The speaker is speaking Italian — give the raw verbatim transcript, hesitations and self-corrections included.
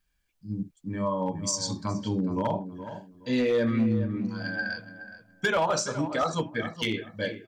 ne ho viste soltanto uno, e, um, eh, però è stato un caso perché, beh,